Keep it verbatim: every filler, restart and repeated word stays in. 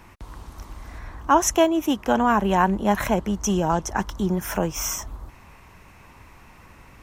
A os gen i ddigon o arian i archebu diod ac un ffrwyth?